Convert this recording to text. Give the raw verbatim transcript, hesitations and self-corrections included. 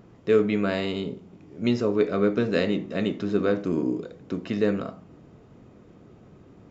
that will be my means of wea~ uh weapons that I need I need to survive to to kill them lah